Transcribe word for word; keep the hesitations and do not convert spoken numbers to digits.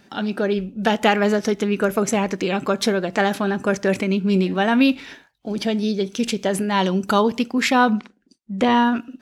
amikor így betervezed, hogy te mikor fogsz járatot írni, akkor csörög a telefon, akkor történik mindig valami, úgyhogy így egy kicsit ez nálunk kaotikusabb, de